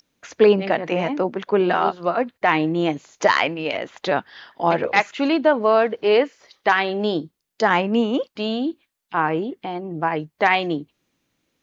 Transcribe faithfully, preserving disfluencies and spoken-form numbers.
explain करते हैं तो बिल्कुल वर्ड टाइनीएस्ट टाइनीएस्ट और actually the word is tiny tiny T I N Y tiny